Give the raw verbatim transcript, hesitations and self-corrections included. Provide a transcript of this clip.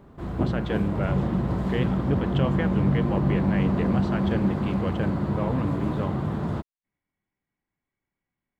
massage chân, và cái Đức Phật cho phép dùng cái bọt biển này để massage chân, để kỳ cọ chân, đó là một lý do.